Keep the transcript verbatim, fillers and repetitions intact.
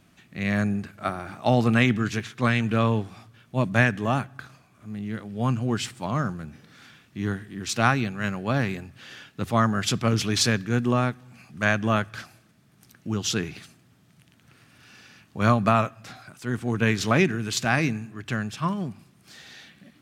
And uh, all the neighbors exclaimed, "Oh, what bad luck. I mean, you're a one-horse farm, and your your stallion ran away." And the farmer supposedly said, "Good luck, bad luck, we'll see." Well, about three or four days later, the stallion returns home.